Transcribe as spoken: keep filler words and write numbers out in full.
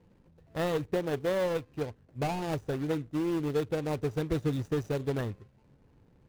Eh, il tema è vecchio, basta, Juventini, ritornate sempre sugli stessi argomenti.